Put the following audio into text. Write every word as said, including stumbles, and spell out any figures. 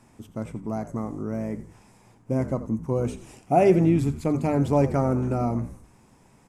a special black mountain rag, back up and push. I even use it sometimes like on um,